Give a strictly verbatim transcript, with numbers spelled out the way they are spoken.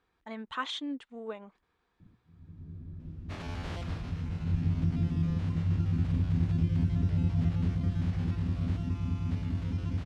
An impassioned wooing.